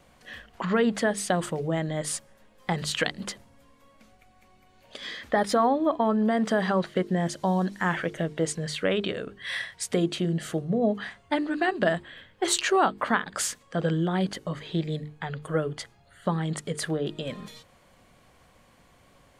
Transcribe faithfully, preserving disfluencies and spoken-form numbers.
greater self-awareness and strength. That's all on Mental Health Fitness on Africa Business Radio. Stay tuned for more, and remember, it's through our cracks that the light of healing and growth finds its way in.